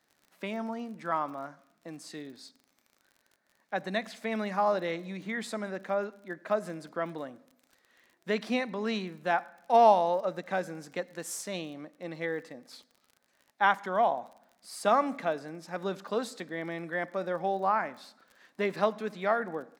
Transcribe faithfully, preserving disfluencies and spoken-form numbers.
Family drama ensues. At the next family holiday, you hear some of the co- your cousins grumbling. They can't believe that all of the cousins get the same inheritance. After all, some cousins have lived close to Grandma and Grandpa their whole lives. They've helped with yard work.